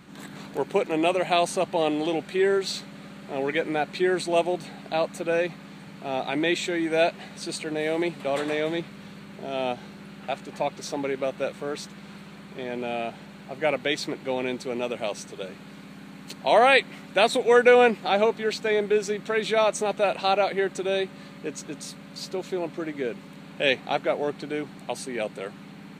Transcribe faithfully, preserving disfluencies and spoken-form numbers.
We're putting another house up on Little Piers. Uh, we're getting that piers leveled out today. Uh, I may show you that. Sister Naomi, daughter Naomi. Uh, have to talk to somebody about that first. And uh, I've got a basement going into another house today. All right, that's what we're doing. I hope you're staying busy. Praise Yah, it's not that hot out here today. It's, it's still feeling pretty good. Hey, I've got work to do. I'll see you out there.